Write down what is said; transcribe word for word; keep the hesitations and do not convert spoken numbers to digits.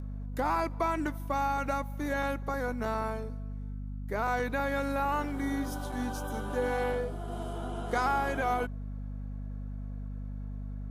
Call upon the Father for help on your night. Guide on your along these streets today. Guide all